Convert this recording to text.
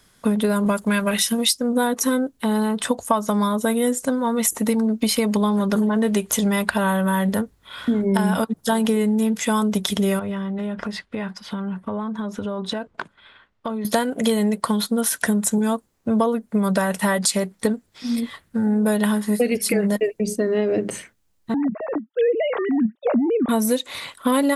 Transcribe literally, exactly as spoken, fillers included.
Önceden bakmaya başlamıştım zaten. Ee, çok fazla mağaza gezdim ama istediğim gibi bir şey bulamadım. Ben de diktirmeye karar verdim. Ee, Hmm. O yüzden gelinliğim şu an dikiliyor. Yani yaklaşık bir hafta sonra falan hazır olacak. O yüzden gelinlik konusunda sıkıntım yok. Balık bir model tercih ettim. Hmm, Böyle hafif Garip içinde. gösterir seni, evet. Hazır. Hala